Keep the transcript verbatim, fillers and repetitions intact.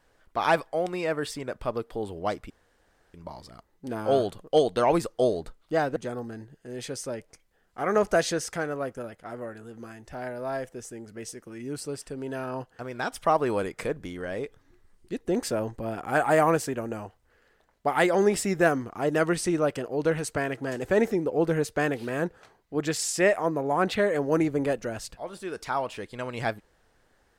But I've only ever seen at public pools white people shooting balls out. Nah. Old. Old. They're always old. Yeah, they're gentlemen. And it's just like, I don't know if that's just kind of like, they're like, I've already lived my entire life. This thing's basically useless to me now. I mean, that's probably what it could be, right? You'd think so, but I, I honestly don't know. But I only see them. I never see like an older Hispanic man. If anything, the older Hispanic man will just sit on the lawn chair and won't even get dressed. I'll just do the towel trick. You know when you have